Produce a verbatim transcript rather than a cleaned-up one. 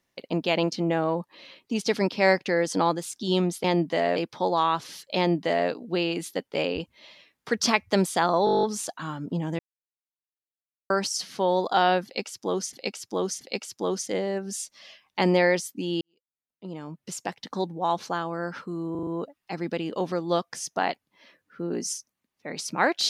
and getting to know these different characters and all the schemes and the they pull off and the ways that they protect themselves. Um, you know, they're first full of explosive, explosive, explosives. And there's the, you know, bespectacled wallflower who everybody overlooks, but who's very smart